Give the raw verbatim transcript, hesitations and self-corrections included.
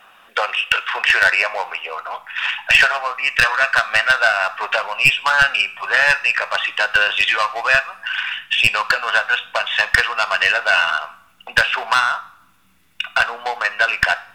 doncs funcionaria molt millor, no? Això no vol dir treure cap mena de protagonisme, ni poder, ni capacitat de decisió al govern, sinó que nosaltres pensem que és una manera de, de sumar en un moment delicat